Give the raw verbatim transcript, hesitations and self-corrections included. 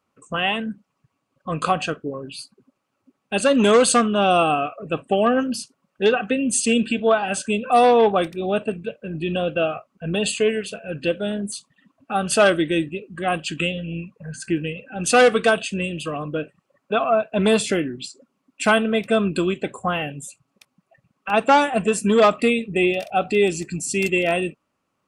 clan on Contract Wars. As I noticed on the the forums, I've been seeing people asking, "Oh, like what the do you know the administrators uh, difference?" I'm sorry if we got your game. Excuse me. I'm sorry if we got your names wrong, but the uh, administrators trying to make them delete the clans. I thought at this new update, they updated, as you can see, they added